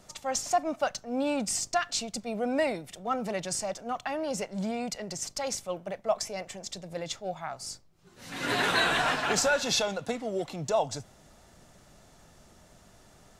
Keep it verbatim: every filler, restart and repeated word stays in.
For a seven-foot nude statue to be removed. One villager said not only is it lewd and distasteful, but it blocks the entrance to the village whorehouse. Research has shown that people walking dogs are